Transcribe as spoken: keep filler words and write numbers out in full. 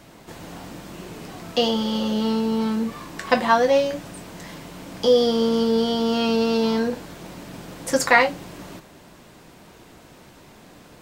and happy holidays, and subscribe.